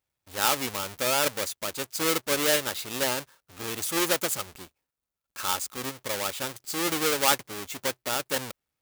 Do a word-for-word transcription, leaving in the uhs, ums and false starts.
ह्या विमानतळार बसपाचे चड पर्याय नाशिल्ल्यान गैरसोय जाता सामकी, खास करून प्रवाशांक चड वेळ वाट पळोवची पडटा तेन्ना.